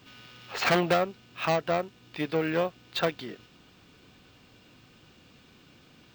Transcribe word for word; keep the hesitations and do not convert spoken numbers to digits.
상단, 하단, 뒤돌려 차기.